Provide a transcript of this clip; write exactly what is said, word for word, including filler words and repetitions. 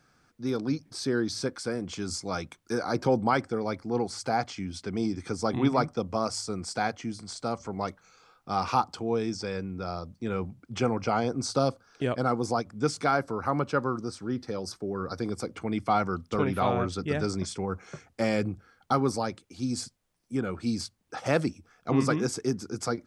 the Elite Series six inch is like, I told Mike they're like little statues to me because like mm-hmm. we like the busts and statues and stuff from like uh, Hot Toys and uh, you know Gentle Giant and stuff. Yep. And I was like, this guy for how much ever this retails for, I think it's like twenty-five or thirty dollars at the yeah. Disney store, and I was like, he's you know he's heavy. I was mm-hmm. like, this it's it's like